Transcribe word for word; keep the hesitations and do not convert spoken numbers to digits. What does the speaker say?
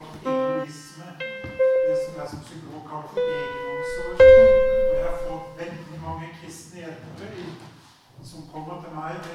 egoisme, det som er som psykolog kaller for egenomsorg. Og jeg har fått veldig mange kristne hjelpere som kommer til meg